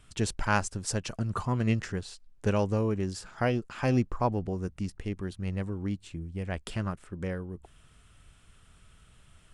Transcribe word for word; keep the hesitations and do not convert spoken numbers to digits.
just passed of such uncommon interest that although it is high, highly probable that these papers may never reach you, yet I cannot forbear